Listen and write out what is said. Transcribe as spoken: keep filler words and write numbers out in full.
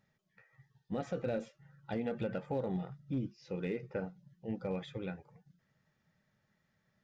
Más atrás hay una plataforma y, sobre esta, un caballo blanco.